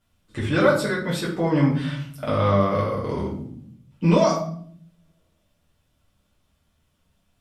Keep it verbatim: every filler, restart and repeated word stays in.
Федерация, как мы все помним, но